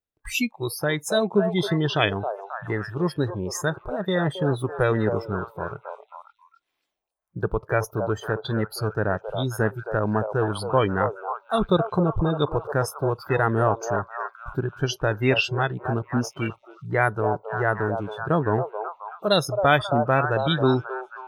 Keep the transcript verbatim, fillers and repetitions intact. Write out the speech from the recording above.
Psikusa i całkowicie się mieszają, więc w różnych miejscach pojawiają się zupełnie różne utwory. Do podcastu Doświadczenie Psychoterapii zawitał Mateusz Zbojna, autor konopnego podcastu Otwieramy oczy, który przeczyta wiersz Marii Konopnickiej Jadą, jadą dzieci drogą oraz baśń Barda Beagle